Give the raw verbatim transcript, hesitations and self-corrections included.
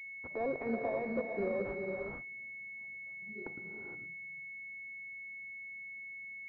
Tell and tire the players.